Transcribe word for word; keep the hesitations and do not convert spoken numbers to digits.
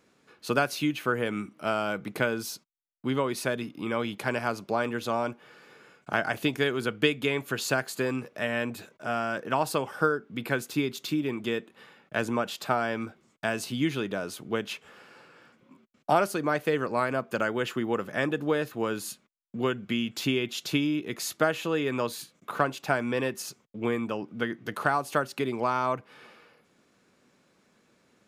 So that's huge for him uh, because we've always said, you know, he kind of has blinders on. I, I think that it was a big game for Sexton, and uh, it also hurt because T H T didn't get as much time as he usually does, which honestly, my favorite lineup that I wish we would have ended with was would be T H T, especially in those crunch time minutes when the, the, the crowd starts getting loud.